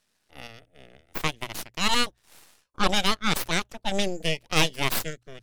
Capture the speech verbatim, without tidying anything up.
fegyveresek ellen, amire azt láttuk, hogy mindig egyre szűkült